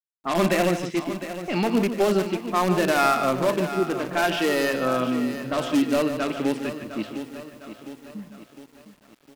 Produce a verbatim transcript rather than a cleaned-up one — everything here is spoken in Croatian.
A onda Elon se sjeti, e, mogu bi pozvati foundera uh, Robin Hooda da kaže um, da, li su, da, li, da li je Wall Street pritisnuo.